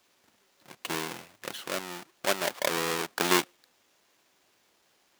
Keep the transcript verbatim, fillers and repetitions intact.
okay that's one one of our colleague